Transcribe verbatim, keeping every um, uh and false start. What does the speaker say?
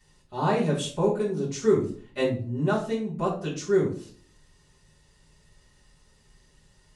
I have spoken the truth, and nothing but the truth.